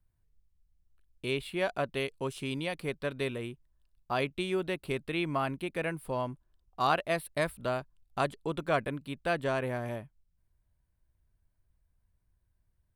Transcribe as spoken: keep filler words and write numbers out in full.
Asia ਅਤੇ Oceania ਖੇਤਰ ਦੇ ਲਈ ਆਈਟੀਯੂ ਦੇ ਖੇਤਰੀ ਮਾਨਕੀਕਰਣ ਫੋਰਮ ਆਰਐੱਸਐੱਫ ਦਾ ਅੱਜ ਉਦਘਾਟਨ ਕੀਤਾ ਜਾ ਰਿਹਾ ਹੈ।